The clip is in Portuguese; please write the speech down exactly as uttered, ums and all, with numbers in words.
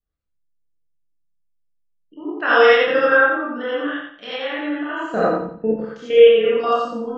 Então, e aí o meu maior problema é a alimentação, porque eu gosto muito